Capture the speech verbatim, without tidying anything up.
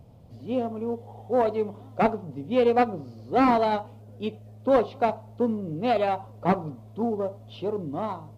В землю уходим, как в двери вокзала, и точка туннеля, как дуло черна.